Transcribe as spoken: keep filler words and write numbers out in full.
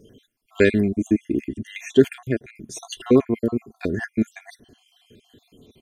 Wenn Sie die Stiftung hätten zerstören wollen, dann hätten Sie nicht